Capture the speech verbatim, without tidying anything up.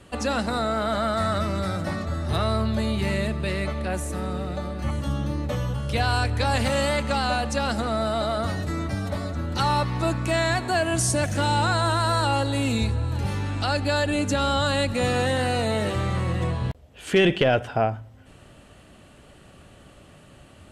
जहां हम ये बेकसां, क्या कहेगा जहां आपके दर से खाली अगर जाएंगे। फिर क्या था?